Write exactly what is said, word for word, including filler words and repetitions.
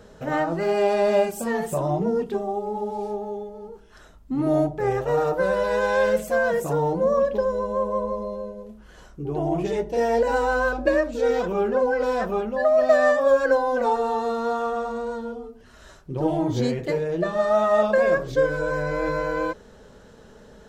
Avait cinq cents moutons. Mon père avait cinq cents moutons, dont j'étais la bergère, lola, lola, lola, dont j'étais la bergère.